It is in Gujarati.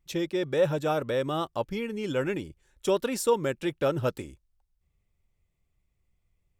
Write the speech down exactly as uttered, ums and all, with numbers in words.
છે કે બે હજાર બેમાં અફીણની લણણી ચોત્રીસો મેટ્રિક ટન હતી.